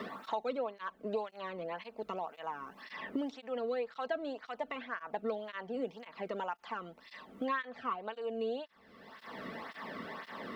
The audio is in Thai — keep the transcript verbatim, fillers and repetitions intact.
เขาก็โยนโยนงานอย่างนั้นให้กูตลอดเวลามึงคิดดูนะเว้ยเขาจะมีเขาจะไปหาแบบโรงงานที่อื่นที่ไหนใครจะมารับทำงานขายมะรืนนี้